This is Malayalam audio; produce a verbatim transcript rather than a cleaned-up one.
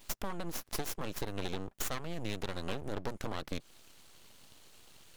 കറസ്പോണ്ടൻസ് ചെസ് മത്സരങ്ങളിലും സമയ നിയന്ത്രണങ്ങൾ നിർബന്ധമാക്കി.